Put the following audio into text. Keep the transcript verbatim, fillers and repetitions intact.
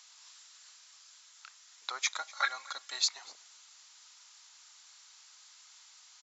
дочка аленка песня